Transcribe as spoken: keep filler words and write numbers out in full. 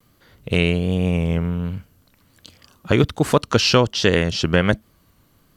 היו תקופות קשות ש, שבאמת